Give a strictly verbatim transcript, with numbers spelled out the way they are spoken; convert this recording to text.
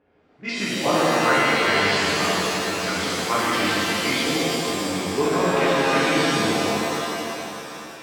This is one of the great things in terms of